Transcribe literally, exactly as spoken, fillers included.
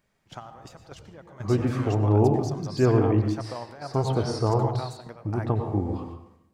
Rue du Fourneau, zéro huit, cent soixante Boutancourt